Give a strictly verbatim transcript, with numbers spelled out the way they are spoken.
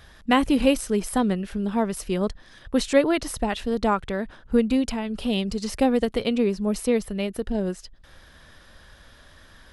Matthew, hastily summoned from the harvest field, was straightway dispatched for the doctor, who in due time came to discover that the injury was more serious than they had supposed.